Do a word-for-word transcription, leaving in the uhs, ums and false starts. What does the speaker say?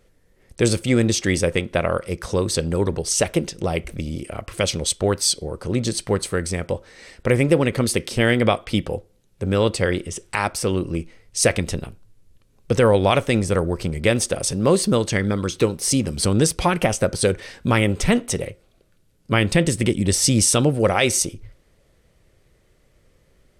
There's a few industries, I think, that are a close and notable second, like the uh, professional sports or collegiate sports, for example. But I think that when it comes to caring about people, the military is absolutely second to none. But there are a lot of things that are working against us, and most military members don't see them. So in this podcast episode, my intent today, my intent is to get you to see some of what I see.